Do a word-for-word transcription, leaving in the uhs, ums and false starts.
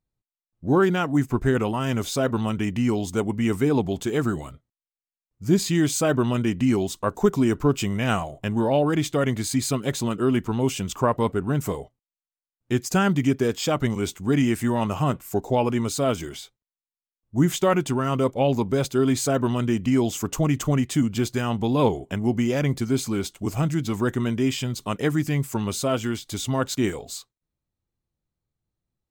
Worry not, we've prepared a line of Cyber Monday deals that would be available to everyone. This year's Cyber Monday deals are quickly approaching now, and we're already starting to see some excellent early promotions crop up at Renpho. It's time to get that shopping list ready if you're on the hunt for quality massagers. We've started to round up all the best early Cyber Monday deals for twenty twenty-two just down below, and we'll be adding to this list with hundreds of recommendations on everything from massagers to smart scales.